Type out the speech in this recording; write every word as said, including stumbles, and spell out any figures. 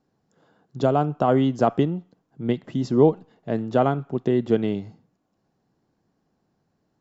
Jalan Tari Zapin Makepeace Road and Jalan Puteh Jerneh